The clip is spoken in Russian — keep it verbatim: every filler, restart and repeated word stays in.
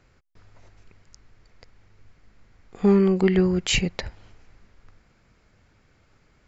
он глючит